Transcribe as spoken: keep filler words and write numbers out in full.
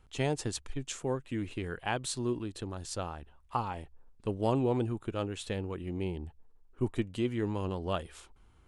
Chance has pitchforked you here absolutely to my side. I, the one woman who could understand what you mean, who could give your Mona life.